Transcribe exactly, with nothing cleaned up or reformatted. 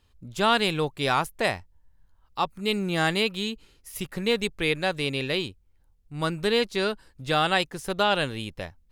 ज्हारें लोकें आस्तै अपने ञ्याणें गी सिक्खने दी प्रेरणा देने लेई मंदरें च जाना इक सधारण रीत ऐ।